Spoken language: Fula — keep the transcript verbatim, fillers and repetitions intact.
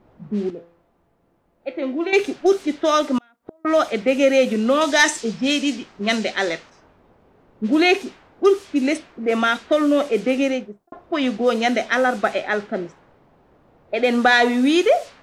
duule ete nguleeki ɓurti toolge ma tollo e degereeji nogas e jeeɗiɗi ñande alerte nguleeki ɓurti lesɗude ma tolno e degereeji sappo e goo ñande alarba e alkamis eɗen mbaawi wiide